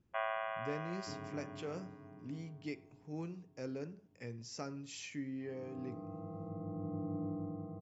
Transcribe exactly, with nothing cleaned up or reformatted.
Denise Fletcher, Lee Geck Hoon Ellen and Sun Xueling